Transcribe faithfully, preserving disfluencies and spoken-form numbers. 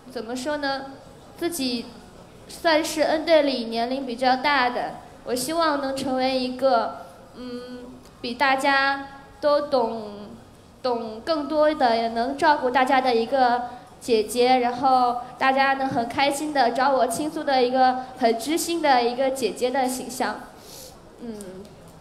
怎么说呢？自己算是 N 队里年龄比较大的，我希望能成为一个嗯比大家都懂懂更多的，也能照顾大家的一个姐姐，然后大家能很开心的找我倾诉的一个很知心的一个姐姐的形象，嗯。